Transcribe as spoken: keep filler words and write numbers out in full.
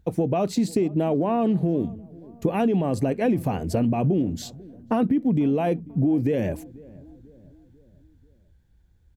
For Bauchi State now one home to animals like elephants and baboons, and people they like go there.